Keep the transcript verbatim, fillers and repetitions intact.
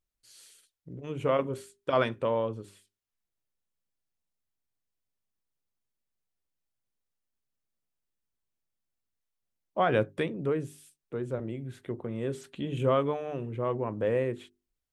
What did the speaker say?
Alguns jogos talentosos. Olha, tem dois, dois amigos que eu conheço que jogam, jogam a Bet,